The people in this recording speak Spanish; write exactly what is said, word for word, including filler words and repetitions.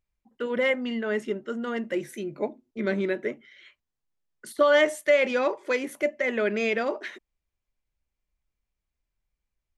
octubre de mil novecientos noventa y cinco, imagínate. Soda Stereo fue dizque telonero